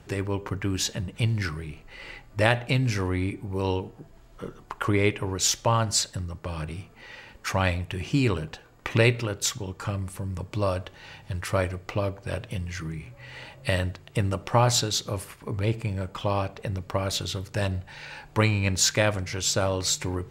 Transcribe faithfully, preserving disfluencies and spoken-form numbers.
they will produce an injury. That injury will create a response in the body trying to heal it. Platelets will come from the blood and try to plug that injury. And in the process of making a clot, in the process of then bringing in scavenger cells to